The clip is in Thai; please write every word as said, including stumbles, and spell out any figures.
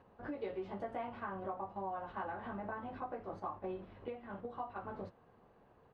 คือเดี๋ยวดิฉันจะแจ้งทางรปภ.แล้วค่ะแล้วก็ทางแม่บ้านให้เข้าไปตรวจสอบไปเรียกทางผู้เข้าพักมาตรวจสอบ